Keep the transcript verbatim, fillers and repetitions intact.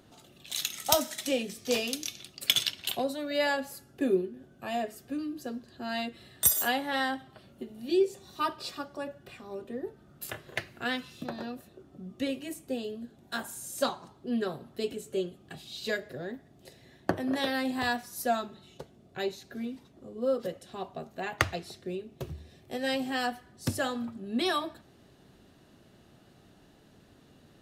of tasting. Also we have spoon. I have spoon sometimes. I have this hot chocolate powder. I have biggest thing a salt. No, biggest thing a sugar. And then I have some ice cream. A little bit top of that ice cream. And I have some milk.